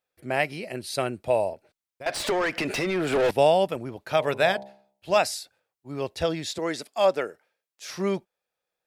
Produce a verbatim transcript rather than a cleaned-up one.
Maggie and son Paul. That story continues to evolve, and we will cover that. Plus, we will tell you stories of other true